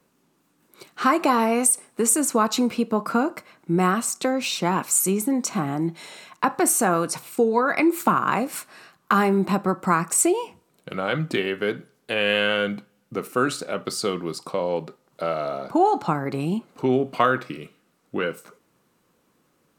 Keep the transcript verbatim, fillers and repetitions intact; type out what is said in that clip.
Hi guys, this is Watching People Cook, Master Chef Season ten, Episodes four and five. I'm Pepper Proxy. And I'm David. And the first episode was called... Uh, Pool Party. Pool Party with